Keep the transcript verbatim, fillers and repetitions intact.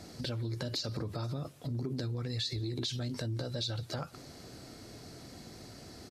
Revoltat s'apropava, un grup de guàrdies civils va intentar desertar.